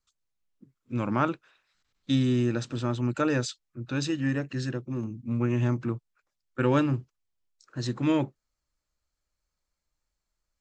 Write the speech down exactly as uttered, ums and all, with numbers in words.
normal y las personas son muy cálidas. Entonces sí, yo diría que ese sería como un, un buen ejemplo. Pero bueno, así como